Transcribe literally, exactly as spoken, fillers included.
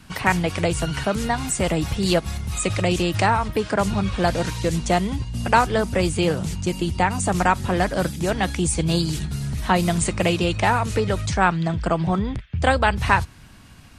khănในกระไดสังคมนั่งเสรีเพียบสิกระไดเรกาอมปีกรมพลผลิตรถยนต์จันประดอดเลอบราซิลจะตีตั้งสำหรับผลิตรถยนต์อาคิสนีให้นังสิกระไดเรกาอมปีลูกทรัมป์นังกรมพลตรบานผัก